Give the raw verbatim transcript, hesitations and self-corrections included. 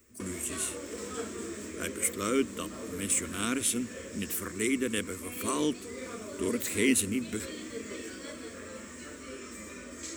Conclusies. Hij besluit dat missionarissen in het verleden hebben gefaald door hetgeen ze niet be-